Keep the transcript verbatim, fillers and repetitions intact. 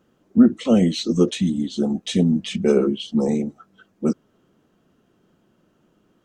Replace the T's in Tim Tebow's name with